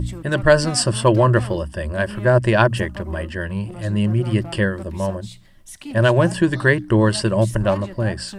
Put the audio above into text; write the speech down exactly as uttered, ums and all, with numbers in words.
In the presence of so wonderful a thing, I forgot the object of my journey and the immediate care of the moment, and I went through the great doors that opened on the place.